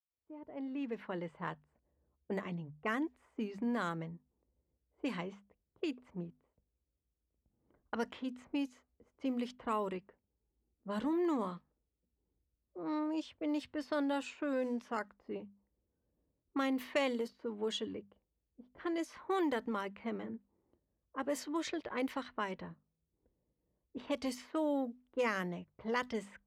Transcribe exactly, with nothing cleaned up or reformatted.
Sie hat ein liebevolles Herz und einen ganz süßen Namen. Sie heißt Kiezmiez. Aber Kiezmiez ist ziemlich traurig. Warum nur? Ich bin nicht besonders schön, sagt sie. Mein Fell ist so wuschelig. Ich kann es hundertmal kämmen, aber es wuschelt einfach weiter. Ich hätte so gerne glattes,